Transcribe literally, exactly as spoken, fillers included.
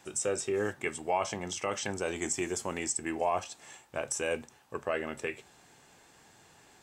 It says here, gives washing instructions. As you can see, this one needs to be washed. That said, we're probably going to take